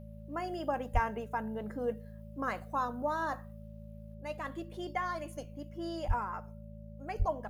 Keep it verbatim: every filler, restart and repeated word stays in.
ไม่มีบริการรีฟันเงินคืนหมายความว่าในการที่พี่ได้ในสิ่งที่พี่อ่าไม่ตรงกับ